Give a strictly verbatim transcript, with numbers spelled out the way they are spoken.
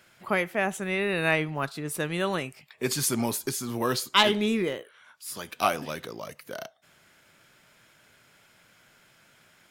quite fascinated, and I want you to send me the link. It's just the most, it's the worst. I it, need it. It's like, I like it like that.